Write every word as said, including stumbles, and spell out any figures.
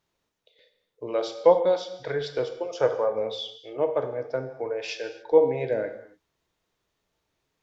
Les poques restes conservades no permeten conèixer com era.